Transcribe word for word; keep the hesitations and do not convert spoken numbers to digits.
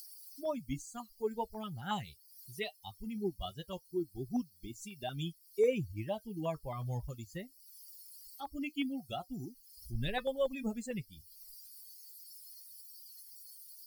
মই বিশ্বাস কৰিব পৰা নাই যে আপুনি মোৰ বাজেটতকৈ বহুত বেছি দামী এই হীৰাটো লোৱাৰ পৰামৰ্শ দিছে। আপুনি কি মোৰ গাটো সোণেৰে বনোৱা বুলি ভাবিছে নেকি?